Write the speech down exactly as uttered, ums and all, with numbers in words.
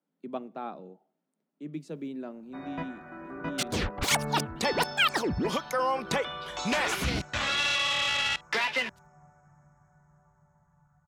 ibang tao, ibig sabihin lang, hindi, hindi yun. Hook her on tape. Next.